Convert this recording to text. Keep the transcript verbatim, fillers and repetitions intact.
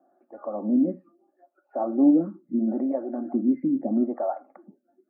De Coromines, Salduga vindria d'un antiquíssim camí de cavall.